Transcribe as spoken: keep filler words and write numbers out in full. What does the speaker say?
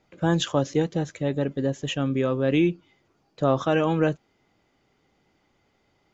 پنج خاصیت است که اگر به دستشان بیاوری تا آخر عمرت